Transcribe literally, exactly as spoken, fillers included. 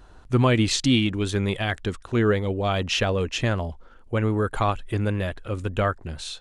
The mighty steed was in the act of clearing a wide, shallow channel when we were caught in the net of the darkness.